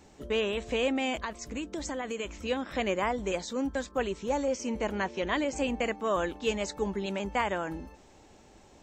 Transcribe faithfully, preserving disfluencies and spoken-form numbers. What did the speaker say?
P F M, adscritos a la Dirección General de Asuntos Policiales Internacionales e Interpol, quienes cumplimentaron